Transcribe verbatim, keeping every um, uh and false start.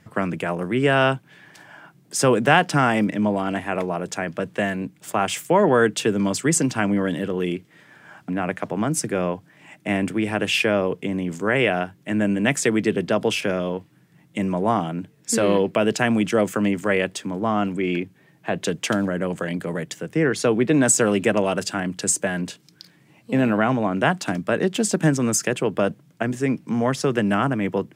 around the Galleria. So at that time in Milan, I had a lot of time. But then flash forward to the most recent time we were in Italy, not a couple months ago, and we had a show in Ivrea. And then the next day we did a double show in Milan. So mm-hmm. by the time we drove from Ivrea to Milan, we had to turn right over and go right to the theater. So we didn't necessarily get a lot of time to spend yeah. in and around Milan that time. But it just depends on the schedule. But I think more so than not, I'm able